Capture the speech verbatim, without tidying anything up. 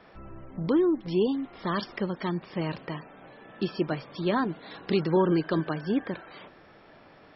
Был день царского концерта, и Себастьян, придворный композитор,